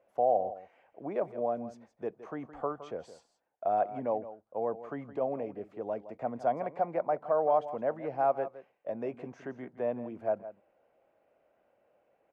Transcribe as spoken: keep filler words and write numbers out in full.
fall. We have ones that pre-purchase, uh, you know, or pre-donate, if you like, to come and say, I'm going to come get my car washed whenever you have it, and they contribute then. We've had